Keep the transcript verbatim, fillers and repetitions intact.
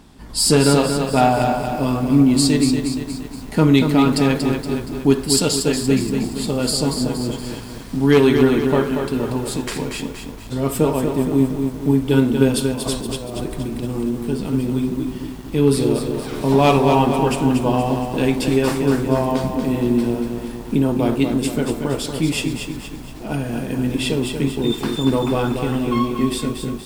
set up by um, Union City coming in contact with, with the suspect vehicle. So that's something that was really, really pertinent to the whole situation. I felt like that we've, we've done the best possible job that can be done because, I mean, we, we it was a, a lot of law enforcement involved. The A T F were involved, and uh, you know, by getting this federal prosecution, uh, I mean, it shows people if you come to Obion County and you do something